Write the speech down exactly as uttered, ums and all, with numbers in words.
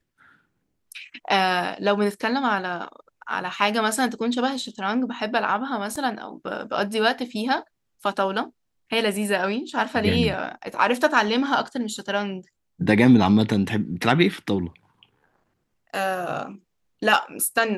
آه لو بنتكلم على على حاجة مثلا تكون شبه الشطرنج بحب ألعبها مثلا أو ب- بقضي وقت فيها، فطاولة. هي لذيذة قوي، مش عارفة ليه. جامد. آه، اتعرفت أتعلمها أكتر من الشطرنج. ده جامد عامة. تحب بتلعبي ايه في الطاولة؟ آه لا استنى،